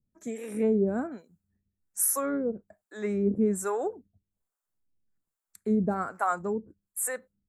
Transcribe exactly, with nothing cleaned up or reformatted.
qui rayonne sur les réseaux et dans, dans d'autres types